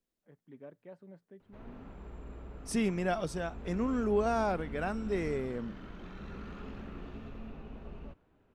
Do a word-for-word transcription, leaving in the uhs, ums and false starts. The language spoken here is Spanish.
explicar qué hace un stage manager? Sí, mira, o sea, en un lugar grande